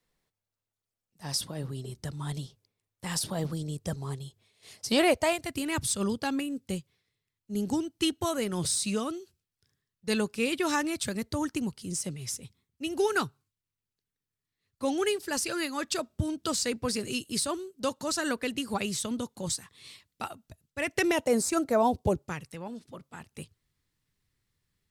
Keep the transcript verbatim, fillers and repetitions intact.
That's why we need the money. That's why we need the money. Señores, esta gente tiene absolutamente ningún tipo de noción de lo que ellos han hecho en estos últimos quince meses. Ninguno. Con una inflación en ocho punto seis por ciento. Y, y son dos cosas lo que él dijo ahí, son dos cosas. Pa, préstenme atención que vamos por parte, vamos por parte.